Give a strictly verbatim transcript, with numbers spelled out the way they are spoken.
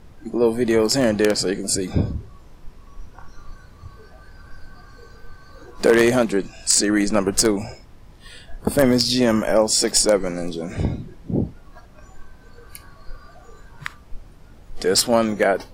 little videos here and there so you can see. thirty-eight hundred series number two, famous G M L sixty-seven engine. This one got